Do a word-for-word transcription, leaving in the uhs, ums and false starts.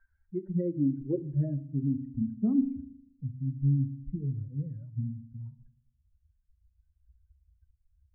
You Canadians wouldn't have so much consumption if you breathed purer air when you fly.